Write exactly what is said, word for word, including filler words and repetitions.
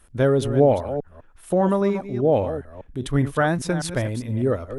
There is war, formerly war, between France and Spain in Europe.